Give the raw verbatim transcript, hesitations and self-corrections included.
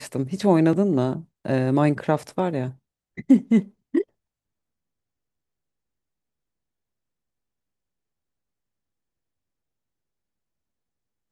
İşte hiç oynadın mı? Ee, Minecraft var ya.